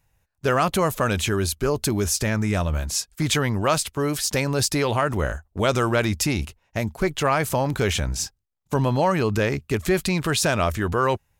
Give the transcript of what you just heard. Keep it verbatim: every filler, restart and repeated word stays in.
Their outdoor furniture is built to withstand the elements, featuring rust-proof stainless steel hardware, weather-ready teak, and quick-dry foam cushions. For Memorial Day, get fifteen percent off your Burrow